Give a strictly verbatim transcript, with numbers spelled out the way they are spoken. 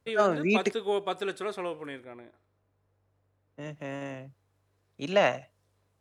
அதான் வந்து பத்து வீட்டுக் கோ பத்து லட்ச ரூவா செலவு பண்ணியிருக்கானுங்க. ம்ஹ்ம். இல்ல.